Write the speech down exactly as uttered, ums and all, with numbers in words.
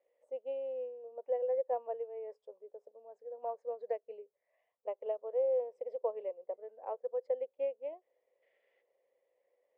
ଆସିକି ମୋତେ ଲାଗିଲା ଯେ କାମବାଲି ଭାଇ ଆସିଛନ୍ତି, ତ ସେଠୁ ମୁଁ ଆସିକି ତାଙ୍କୁ ମାଉସୀ ମାଉସୀ ଡାକିଲି। ଡାକିଲା ପରେ ସେ କିଛି କହିଲେନି। ତାପରେ ଆଉ ଥରେ ପଚାରିଲି କିଏ କିଏ